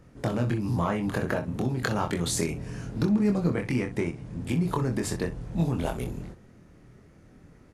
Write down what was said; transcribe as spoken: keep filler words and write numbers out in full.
තනබින් මායිම් කරගත් භූමි කලාපය ඔස්සේ දුම්රිය මඟ වැටී ඇත්තේ ගිනිකොන දෙසට මුහුණ ලමින්.